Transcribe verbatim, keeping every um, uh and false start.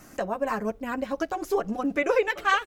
แต่ว่าเวลารดน้ำเนี่ยเขาก็ต้องสวดมนต์ไปด้วยนะคะ